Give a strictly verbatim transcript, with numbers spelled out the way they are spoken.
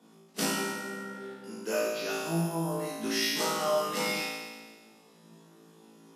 دجهانی دشمنانی